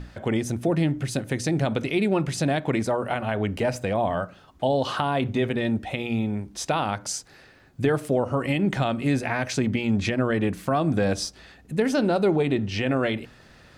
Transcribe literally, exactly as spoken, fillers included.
equities and fourteen percent fixed income, but the eighty-one percent equities are, and I would guess they are, all high dividend paying stocks. Therefore, her income is actually being generated from this. There's another way to generate